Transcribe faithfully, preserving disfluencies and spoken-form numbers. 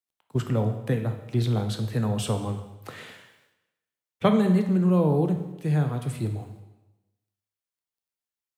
gudskelov daler lige så langsomt hen over sommeren. Klokken er nitten minutter over otte. Det her er Radio fire Morgen.